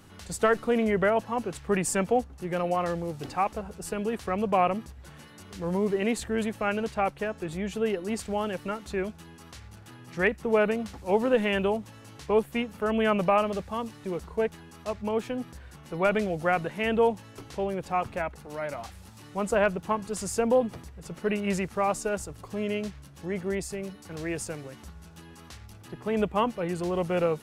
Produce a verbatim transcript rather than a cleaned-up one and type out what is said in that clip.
To start cleaning your barrel pump, it's pretty simple. You're going to want to remove the top assembly from the bottom. Remove any screws you find in the top cap. There's usually at least one, if not two. Drape the webbing over the handle, both feet firmly on the bottom of the pump. Do a quick up motion. The webbing will grab the handle, pulling the top cap right off. Once I have the pump disassembled, it's a pretty easy process of cleaning, re-greasing, and reassembling. To clean the pump, I use a little bit of